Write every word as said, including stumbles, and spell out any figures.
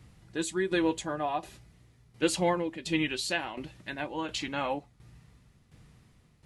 this relay will turn off, this horn will continue to sound, and that will let you know